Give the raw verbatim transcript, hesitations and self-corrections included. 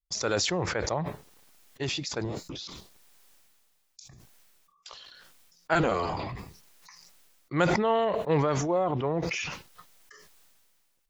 installation en fait, hein, et F X Training. Alors, maintenant, on va voir donc